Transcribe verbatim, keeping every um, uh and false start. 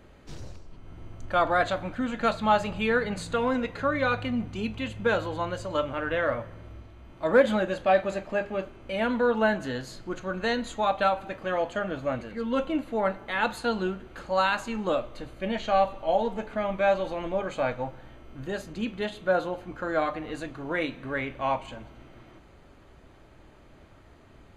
Kyle Bradshaw from Cruiser Customizing here, installing the Kuryakyn deep dish bezels on this eleven hundred Aero. Originally, this bike was equipped with amber lenses, which were then swapped out for the clear alternatives lenses. If you're looking for an absolute classy look to finish off all of the chrome bezels on the motorcycle, this deep dish bezel from Kuryakyn is a great, great option.